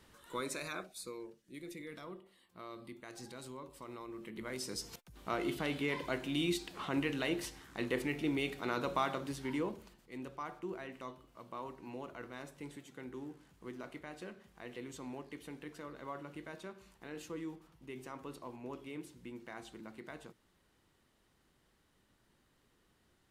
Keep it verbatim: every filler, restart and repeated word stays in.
coins I have, so you can figure it out. Uh, the patches does work for non-rooted devices. Uh, if I get at least one hundred likes, I'll definitely make another part of this video. In the part two, I'll talk about more advanced things which you can do with Lucky Patcher. I'll tell you some more tips and tricks about Lucky Patcher, and I'll show you the examples of more games being patched with Lucky Patcher.